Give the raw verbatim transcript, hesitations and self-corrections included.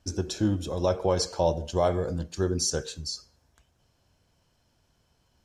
The tubes are likewise called the driver and the driven sections.